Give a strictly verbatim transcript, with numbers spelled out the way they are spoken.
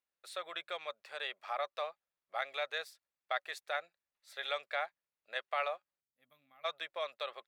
ଦେଶଗୁଡ଼ିକ ମଧ୍ୟରେ ଭାରତ, ବାଂଲାଦେଶ, ପାକିସ୍ତାନ, ଶ୍ରୀଲଙ୍କା, ନେପାଳ ଏବଂ ମାଳଦ୍ୱୀପ ଅନ୍ତର୍ଭୁକ୍ତ।